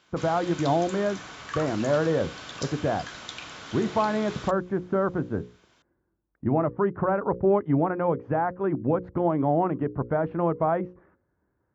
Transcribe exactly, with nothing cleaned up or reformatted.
the value of your home is? Bam, there it is. Look at that. Refinance purchase services. You want a free credit report? You want to know exactly what's going on and get professional advice?